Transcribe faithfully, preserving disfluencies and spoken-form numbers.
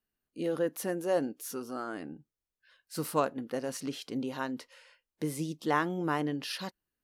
Ihr Rezensent zu sein. Sofort nimmt er das Licht in die Hand, besieht lang meinen Schatten